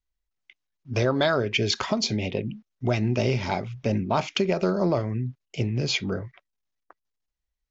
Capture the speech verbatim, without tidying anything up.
Their marriage is consummated when they have been left together alone in this room.